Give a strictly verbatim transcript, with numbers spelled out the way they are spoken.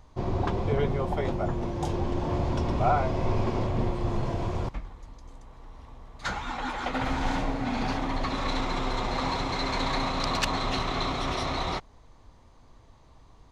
Hearing your feedback. Bye.